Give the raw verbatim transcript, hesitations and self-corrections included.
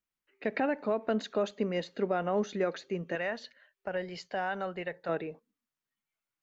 Que cada cop ens costi més trobar nous llocs d'interès per a llistar en el directori.